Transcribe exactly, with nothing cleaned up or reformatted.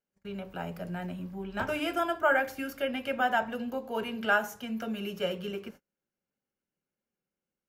Sunscreen apply करना नहीं भूलना। तो ये दोनों प्रोडक्ट्स यूज करने के बाद आप लोगों को कोरियन ग्लास स्किन तो मिल ही जाएगी, लेकिन